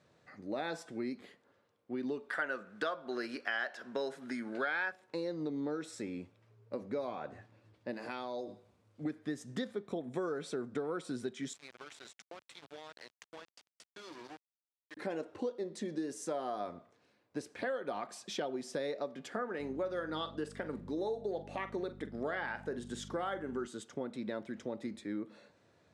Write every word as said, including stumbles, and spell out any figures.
Last week, we looked kind of doubly at both the wrath and the mercy of God, and how with this difficult verse, or verses that you see in verses twenty-one and twenty-two, you're kind of put into this uh, this paradox, shall we say, of determining whether or not this kind of global apocalyptic wrath that is described in verses twenty down through twenty-two